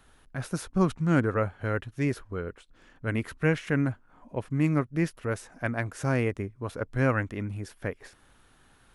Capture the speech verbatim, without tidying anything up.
As the supposed murderer heard these words, an expression of mingled distress and anxiety was apparent in his face.